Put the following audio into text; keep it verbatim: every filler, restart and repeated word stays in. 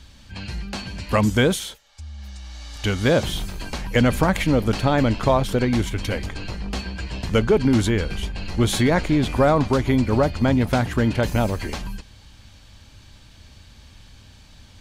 From this to this in a fraction of the time and cost that it used to take. The good news is, with Siaki's groundbreaking direct manufacturing technology,